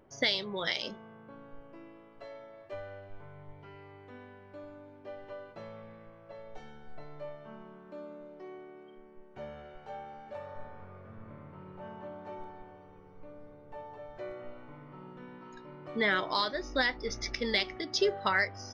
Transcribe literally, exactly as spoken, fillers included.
same way. Now all that's left is to connect the two parts